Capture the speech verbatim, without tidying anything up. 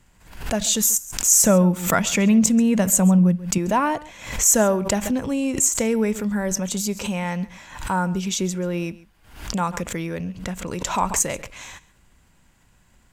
that's just so frustrating to me that someone would do that. So definitely stay away from her as much as you can, um, because she's really not good for you and definitely toxic.